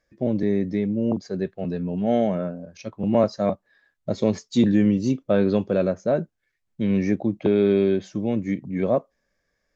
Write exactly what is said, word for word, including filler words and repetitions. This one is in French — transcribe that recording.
dépend des, des moods, ça dépend des moments. Euh, chaque moment a, sa- a son style de musique. Par exemple, à la salle, hum, j'écoute euh, souvent du, du rap.